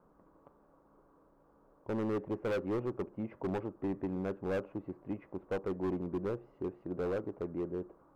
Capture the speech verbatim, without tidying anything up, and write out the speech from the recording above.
Он умеет рисовать ежика, птичку, может перепеленать младшую сестричку, с папой горе не беда, все всегда ладит, обедает.